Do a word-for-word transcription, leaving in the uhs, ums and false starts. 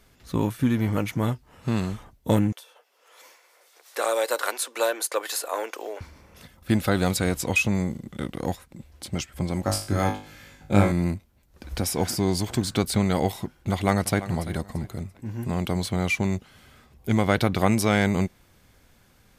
So fühle ich mich manchmal. Hm. Und da weiter dran zu bleiben, ist, glaube ich, das A und O. Auf jeden Fall, wir haben es ja jetzt auch schon, auch zum Beispiel von unserem Gast gehört, ähm, dass auch so Suchtdrucksituationen ja auch nach langer Zeit nochmal wiederkommen können. Mhm. Na, und da muss man ja schon immer weiter dran sein und